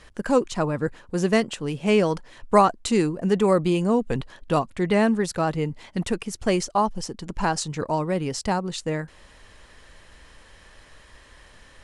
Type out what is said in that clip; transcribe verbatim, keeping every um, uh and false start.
The coach, however, was eventually hailed, brought to, and the door being opened, Doctor Danvers got in and took his place opposite to the passenger already established there.